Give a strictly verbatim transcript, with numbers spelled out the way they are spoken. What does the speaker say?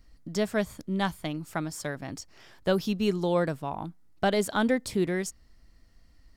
differeth nothing from a servant, though he be Lord of all, but is under tutors,